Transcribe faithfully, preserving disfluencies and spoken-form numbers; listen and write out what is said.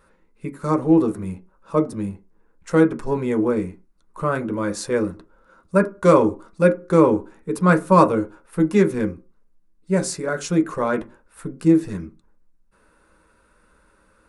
He caught hold of me, hugged me, tried to pull me away, crying to my assailant, "Let go! Let go! It's my father! Forgive him!" Yes, he actually cried, "Forgive him!"